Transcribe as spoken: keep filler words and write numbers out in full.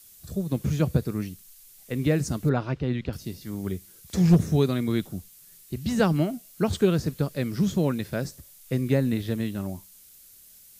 On trouve dans plusieurs pathologies. Engel, c'est un peu la racaille du quartier, si vous voulez. Toujours fourré dans les mauvais coups. Et bizarrement, lorsque le récepteur M joue son rôle néfaste, Engel n'est jamais bien loin.